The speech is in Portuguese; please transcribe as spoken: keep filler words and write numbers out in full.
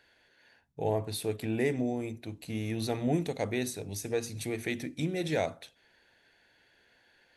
ou uma pessoa que lê muito, que usa muito a cabeça, você vai sentir o efeito imediato.